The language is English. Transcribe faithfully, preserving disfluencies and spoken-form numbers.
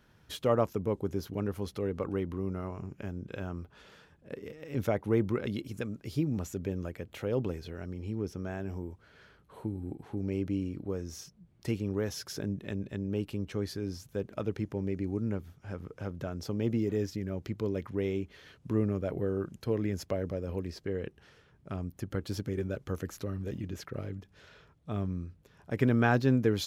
Start off the book with this wonderful story about Ray Bruno, and um, in fact, Ray Br- he, he must have been like a trailblazer. I mean, he was a man who, who, who maybe was taking risks and, and, and making choices that other people maybe wouldn't have, have, have done. So maybe it is, you know, people like Ray Bruno that were totally inspired by the Holy Spirit um, to participate in that perfect storm that you described. Um, I can imagine there's